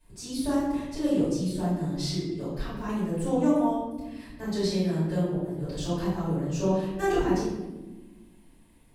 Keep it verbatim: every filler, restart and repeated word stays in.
肌酸，这个有机酸呢是有抗发炎的作用哦。那这些呢，跟我们有的时候看到有人说，那就把肌